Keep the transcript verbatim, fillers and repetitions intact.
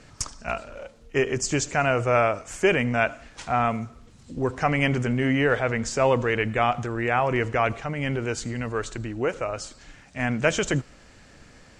Uh, it, it's just kind of uh, fitting that um, we're coming into the new year having celebrated God, the reality of God coming into this universe to be with us. And that's just a